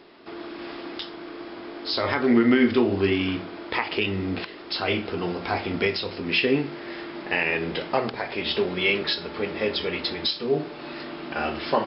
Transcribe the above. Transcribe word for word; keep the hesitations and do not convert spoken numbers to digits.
So having removed all the packing tape and all the packing bits off the machine and unpackaged all the inks and the print heads ready to install, uh, the front